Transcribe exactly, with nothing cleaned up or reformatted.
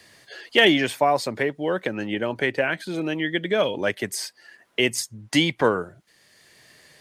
Yeah, you just file some paperwork and then you don't pay taxes and then you're good to go. Like it's it's deeper